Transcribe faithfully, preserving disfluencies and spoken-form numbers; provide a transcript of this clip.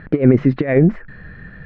Dear Missus Jones.